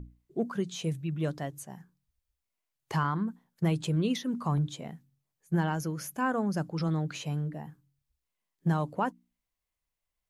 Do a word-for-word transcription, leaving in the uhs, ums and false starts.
ukryć się w bibliotece. Tam, w najciemniejszym kącie, znalazł starą, zakurzoną księgę. Na okładce